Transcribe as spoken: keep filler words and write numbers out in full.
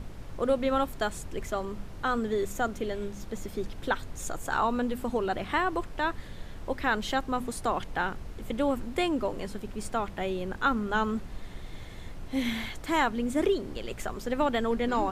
Och då blir man oftast liksom anvisad till en specifik plats. Att säga, ja men du får hålla dig här borta. Och kanske att man får starta, för då, den gången så fick vi starta i en annan eh, tävlingsring liksom. Så det var den ordinarie